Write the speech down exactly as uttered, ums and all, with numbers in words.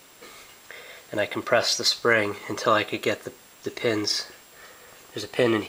and I compressed the spring until I could get the, the pins. There's a pin in